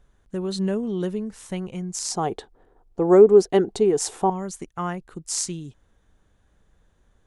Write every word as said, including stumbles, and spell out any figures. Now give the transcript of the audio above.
There was no living thing in sight. The road was empty as far as the eye could see.